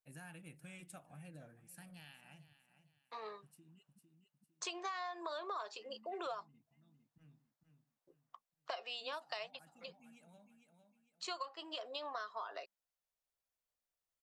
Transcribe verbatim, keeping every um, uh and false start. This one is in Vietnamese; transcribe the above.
Phải ra đấy phải thuê trọ hay là phải xa nhà ấy Ừ. thì chị nên Chính ra mới mở chị nghĩ cũng được. ừ. Tại vì Không nhá, sợ cái họ những, chưa những có kinh nghiệm không? chưa có kinh nghiệm nhưng mà họ lại